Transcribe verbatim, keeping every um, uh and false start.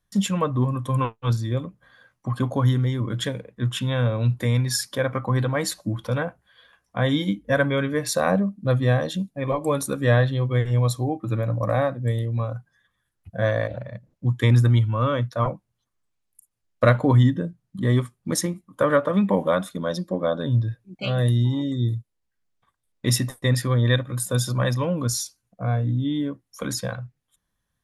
sentindo uma dor no tornozelo, porque eu corria meio. Eu tinha, eu tinha um tênis que era para corrida mais curta, né? Aí era meu aniversário na viagem, aí logo antes da viagem eu ganhei umas roupas da minha namorada, ganhei uma, o tênis da minha irmã e tal, pra corrida. E aí eu comecei, eu já tava empolgado, fiquei mais empolgado ainda. Entendi. Aí esse tênis que eu ganhei ele era para distâncias mais longas. Aí eu falei assim, ah,